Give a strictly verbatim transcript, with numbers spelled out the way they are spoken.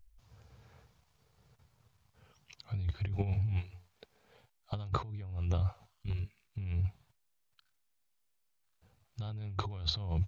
아니 그리고 음. 아, 난 그거 기억난다. 음, 음. 나는 그거였어.